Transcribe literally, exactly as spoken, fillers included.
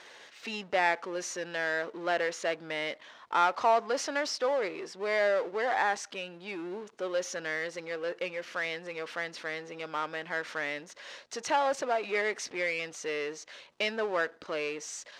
feedback listener letter segment uh, called Listener Stories, where we're asking you, the listeners, and your li- and your friends and your friends' friends and your mama and her friends, to tell us about your experiences in the workplace,